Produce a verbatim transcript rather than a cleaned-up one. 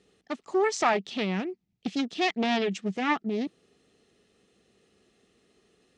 Of course I can, if you can't manage without me.